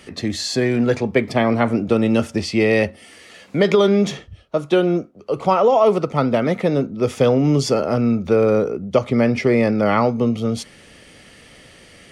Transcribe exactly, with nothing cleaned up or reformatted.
Too soon. Little Big Town haven't done enough this year. Midland have done quite a lot over the pandemic, and the films and the documentary and their albums and stuff.